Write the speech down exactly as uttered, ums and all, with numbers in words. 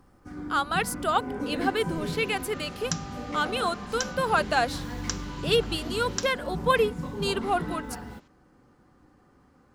আমার স্টক এভাবে ধসে গেছে দেখে আমি অত্যন্ত হতাশ। এই বিনিয়োগটার ওপরই নির্ভর করছে।